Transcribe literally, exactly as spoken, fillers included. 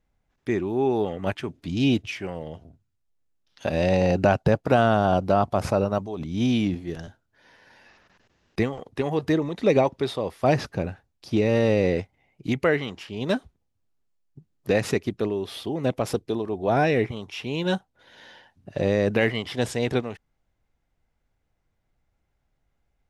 Peru, Machu Picchu, é, dá até pra dar uma passada na Bolívia. Tem um, tem um roteiro muito legal que o pessoal faz, cara, que é ir pra Argentina, desce aqui pelo sul, né? Passa pelo Uruguai, Argentina. É, da Argentina você entra no